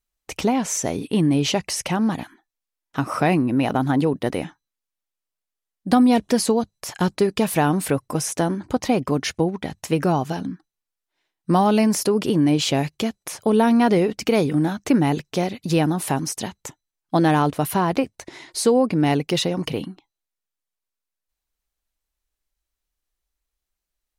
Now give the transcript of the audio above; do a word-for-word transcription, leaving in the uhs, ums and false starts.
klä sig inne i kökskammaren. Han sjöng medan han gjorde det. De hjälptes åt att duka fram frukosten på trädgårdsbordet vid gaveln. Malin stod inne i köket och langade ut grejorna till Melker genom fönstret. Och när allt var färdigt såg Melker sig omkring.